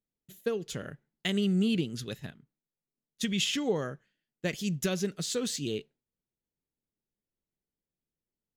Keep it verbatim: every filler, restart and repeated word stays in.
filter any meetings with him to be sure that he doesn't associate